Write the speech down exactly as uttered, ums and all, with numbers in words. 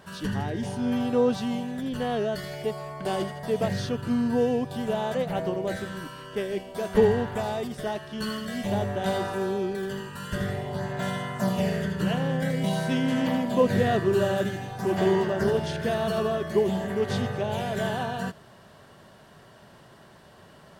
支配水の陣になって泣いて馬食を切られ後の祭り結果後悔先に立たず Racing vocabulary 言葉の力は語彙の力